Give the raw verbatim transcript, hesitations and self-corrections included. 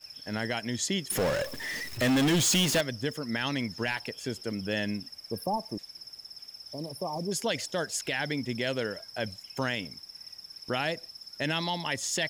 and I got new seats for it. And the new seats have a different mounting bracket system than the factory. And so I just like start scabbing together a frame, right? And I'm on my second